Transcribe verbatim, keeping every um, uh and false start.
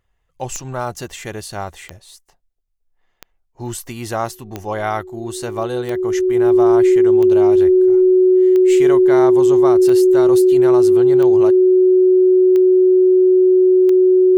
osmnáct set šedesát šest. Hustý zástup vojáků se valil jako špinavá šedomodrá řeka. Široká vozová cesta roztínala zvlněnou hladinou.